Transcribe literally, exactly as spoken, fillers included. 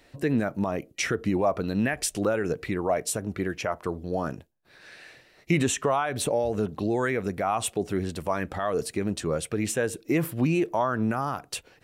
thing that might trip you up in the next letter that Peter writes, Second Peter chapter one. He describes all the glory of the gospel through his divine power that's given to us. But he says, if we are not,